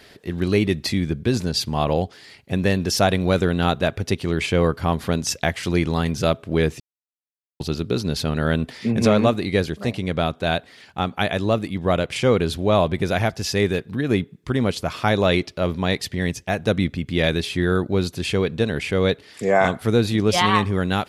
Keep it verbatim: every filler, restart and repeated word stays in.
it related to the business model, and then deciding whether or not that particular show or conference actually lines up with as a business owner. And mm-hmm. and so I love that you guys are thinking right. about that. Um, I, I love that you brought up Showit as well, because I have to say that really pretty much the highlight of my experience at W P P I this year was the Showit dinner. Showit, yeah. um, for those of you listening yeah. in who are not